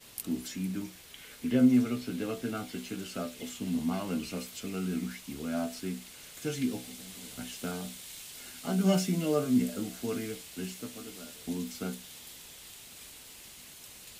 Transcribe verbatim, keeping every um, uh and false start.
tu třídu, kde mě v roce devatenáct set šedesát osm málem zastřelili ruští vojáci, kteří okupovali náš stát, a dohasínala ve mně euforie listopadové revoluce